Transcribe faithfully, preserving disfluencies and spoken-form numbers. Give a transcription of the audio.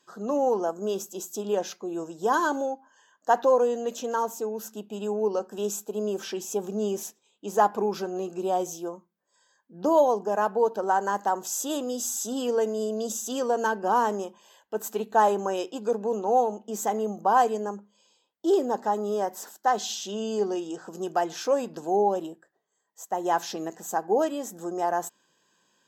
пхнула вместе с тележкою в яму, которую начинался узкий переулок, весь стремившийся вниз и запруженный грязью. Долго работала она там всеми силами и месила ногами, подстрекаемая и горбуном, и самим барином, и, наконец, втащила их в небольшой дворик, стоявший на косогоре с двумя растущими